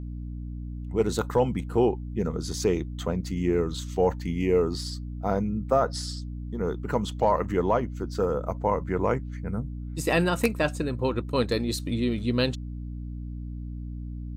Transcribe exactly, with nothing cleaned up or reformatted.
Whereas a Crombie coat, you know, as I say, twenty years, forty years, and that's, you know, it becomes part of your life. It's a, a part of your life, you know. And I think that's an important point. And you you, you mentioned